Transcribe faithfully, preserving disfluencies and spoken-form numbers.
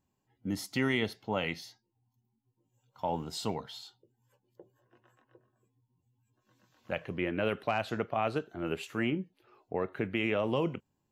mysterious place called the source. That could be another placer deposit, another stream, or it could be a lode deposit.